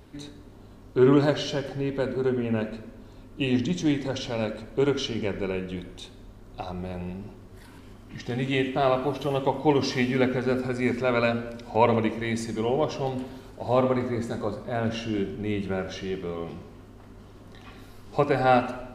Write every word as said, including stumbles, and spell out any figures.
Örülhessek néped örömének, és dicsőíthessenek örökségeddel együtt. Amen. Isten igét Pál apostolnak a kolossé gyülekezethez írt levele harmadik részéből olvasom, a harmadik résznek az első négy verséből. Ha tehát